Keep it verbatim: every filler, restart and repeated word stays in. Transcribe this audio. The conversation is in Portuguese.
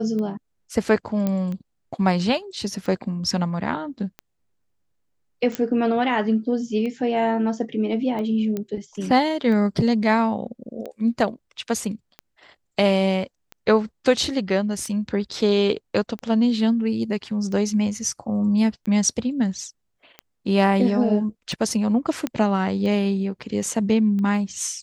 lá. Você foi com, com mais gente? Você foi com seu namorado? Eu fui com meu namorado, inclusive foi a nossa primeira viagem junto, assim. Sério? Que legal. Então, tipo assim, é, eu tô te ligando assim porque eu tô planejando ir daqui uns dois meses com minha- minhas primas. E aí Aham. eu, tipo assim, eu nunca fui pra lá. E aí eu queria saber mais